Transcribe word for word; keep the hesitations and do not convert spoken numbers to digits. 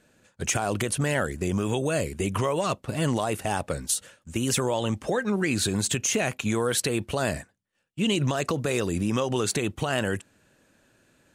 A child gets married, they move away, they grow up, and life happens. These are all important reasons to check your estate plan. You need Michael Bailey, the Mobile Estate Planner.